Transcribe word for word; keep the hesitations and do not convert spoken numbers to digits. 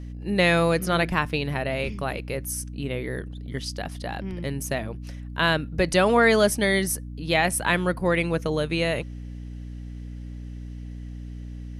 No, it's mm. not a caffeine headache. Like it's, you know, you're, you're stuffed up. Mm. And so, um, but don't worry, listeners. Yes, I'm recording with Olivia.